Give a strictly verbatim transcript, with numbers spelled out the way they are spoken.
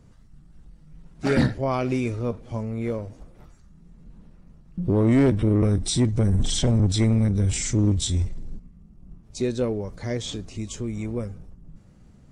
电话里和朋友。我阅读了几本圣经的书籍。接着我开始提出疑问。